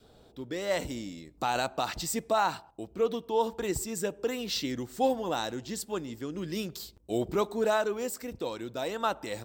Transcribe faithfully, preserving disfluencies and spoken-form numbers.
br. Para participar, o produtor precisa preencher o formulário disponível no link ou procurar o escritório da Emater